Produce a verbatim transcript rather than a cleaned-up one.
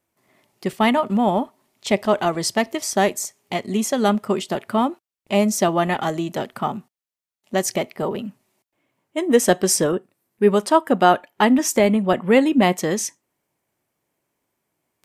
To find out more, check out our respective sites at lisa lam coach dot com and sawana ali dot com. Let's get going. In this episode, we will talk about understanding what really matters